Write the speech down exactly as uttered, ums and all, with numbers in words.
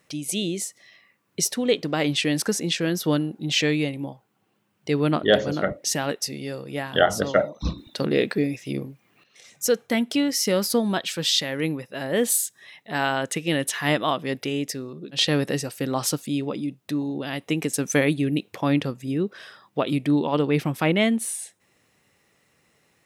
disease, it's too late to buy insurance because insurance won't insure you anymore. They will not, yes, they will not right. sell it to you. Yeah, yeah so that's right. Totally agree with you. So thank you so, so much for sharing with us, uh, taking the time out of your day to share with us your philosophy, what you do. And I think it's a very unique point of view, what you do all the way from finance.